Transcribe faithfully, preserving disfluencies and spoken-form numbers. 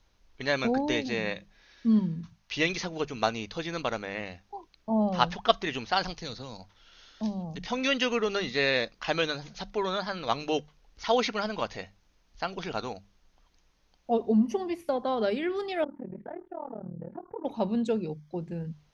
왜냐하면 그때 오, 이제 음, 비행기 사고가 좀 많이 터지는 바람에 다 어, 표값들이 좀 싼 상태여서 어, 근데 평균적으로는 이제 가면은 삿포로는 한 왕복 사, 오십은 하는 것 같아. 싼 곳을 가도. 어, 엄청 비싸다. 나 일 분이라서 되게 쌀 줄 알았는데. 삿포로 가본 적이 없거든.